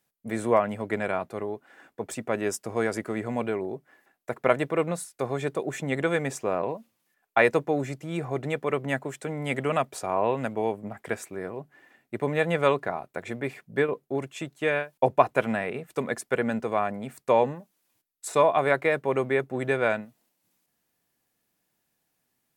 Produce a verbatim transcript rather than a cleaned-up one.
vizuálního generátoru, po případě z toho jazykového modelu, tak pravděpodobnost toho, že to už někdo vymyslel a je to použitý hodně podobně, jako už to někdo napsal nebo nakreslil, je poměrně velká. Takže bych byl určitě opatrnej v tom experimentování, v tom, co a v jaké podobě půjde ven.